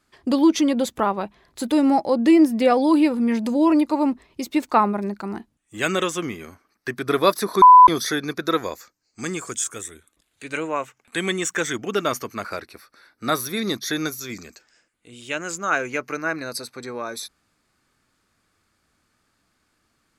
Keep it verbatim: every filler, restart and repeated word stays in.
долучені до справи. Цитуємо один з діалогів між Дворніковим і співкамерниками. Я не розумію. Ти підривав цю хуйню чи не підривав? Мені хоч скажи. Підривав. Ти мені скажи, буде наступ на Харків? Нас звільнять чи не звільнять? Я не знаю, я принаймні на це сподіваюся.